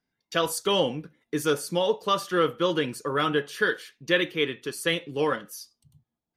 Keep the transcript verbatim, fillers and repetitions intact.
Telscombe is a small cluster of buildings around a church dedicated to Saint Lawrence.